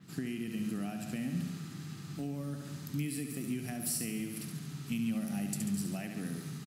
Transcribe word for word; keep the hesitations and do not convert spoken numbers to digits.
created in GarageBand, or music that you have saved in your iTunes library.